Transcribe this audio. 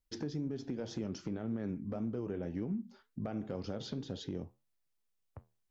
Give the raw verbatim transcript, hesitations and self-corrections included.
aquestes investigacions finalment van veure la llum, van causar sensació.